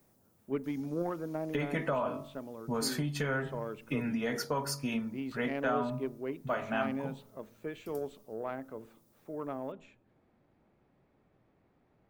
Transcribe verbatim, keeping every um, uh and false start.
Take It All was featured in the Xbox game These Breakdown give weight by to Namco. China's officials' lack of foreknowledge